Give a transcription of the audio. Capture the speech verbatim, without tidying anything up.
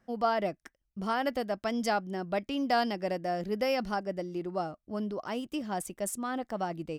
ಮುಬಾರಕ್, ಭಾರತದ ಪಂಜಾಬ್‌ನ ಬಟಿಂಡಾ ನಗರದ ಹೃದಯಭಾಗದಲ್ಲಿರುವ ಒಂದು ಐತಿಹಾಸಿಕ ಸ್ಮಾರಕವಾಗಿದೆ.